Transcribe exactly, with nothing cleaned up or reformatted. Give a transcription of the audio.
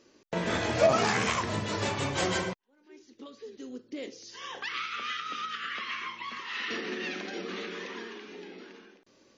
What am I supposed to do with this?